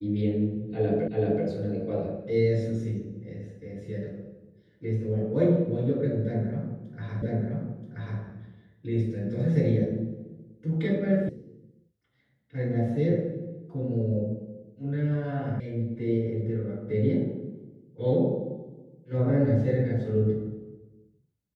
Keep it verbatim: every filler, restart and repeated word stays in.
y bien a la per a la persona adecuada. Eso sí, es es cierto. Listo, bueno, voy voy yo a preguntarte, ¿no? Ajá, ¿no? Ajá. Listo, entonces sería, ¿tú qué prefieres? ¿Renacer como una ente enterobacteria o no renacer en absoluto?